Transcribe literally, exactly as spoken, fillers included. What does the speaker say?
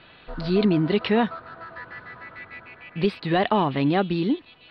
gir mindre kø. Hvis du er avhengig av bilen,